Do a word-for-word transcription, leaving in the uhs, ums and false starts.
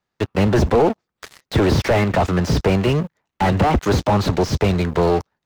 the Members' Bill to restrain government spending, and that responsible spending bill